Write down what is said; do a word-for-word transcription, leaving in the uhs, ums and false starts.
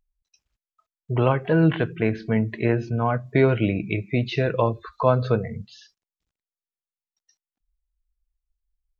Glottal replacement is not purely a feature of consonants.